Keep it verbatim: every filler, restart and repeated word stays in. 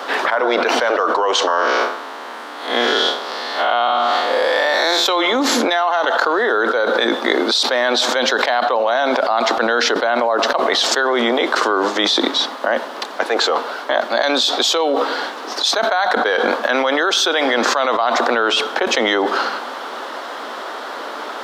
How do we defend our gross margin? Uh, so you've now had a career that spans venture capital and entrepreneurship and large companies, fairly unique for V Cs, right? I think so. Yeah. And so step back a bit, and when you're sitting in front of entrepreneurs pitching you,